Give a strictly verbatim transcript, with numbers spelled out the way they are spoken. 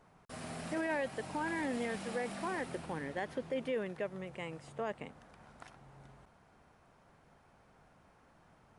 Here we are at the corner, and there's a red car at the corner. That's what they do in government gang stalking.